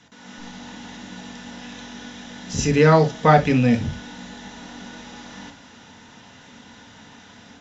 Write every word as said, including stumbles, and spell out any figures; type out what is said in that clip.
сериал папины